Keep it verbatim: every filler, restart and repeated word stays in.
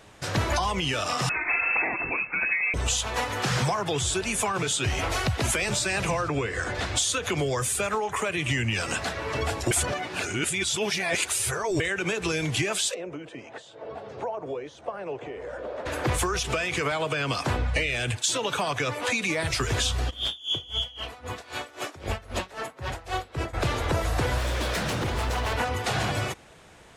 Amia, Marble City Pharmacy, Van Sant Hardware, Sycamore Federal Credit Union, Bear to Midland Gifts and Boutiques, Broadway Spinal Care, First Bank of Alabama, and Sylacauga Pediatrics.